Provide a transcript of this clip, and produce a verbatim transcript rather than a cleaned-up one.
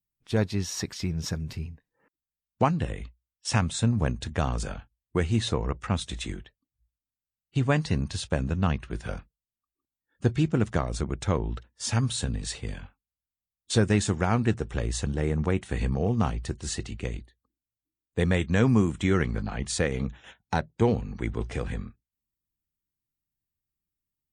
Judges sixteen seventeen. One day, Samson went to Gaza, where he saw a prostitute. He went in to spend the night with her. The people of Gaza were told, "Samson is here." So they surrounded the place and lay in wait for him all night at the city gate. They made no move during the night, saying, "At dawn we will kill him."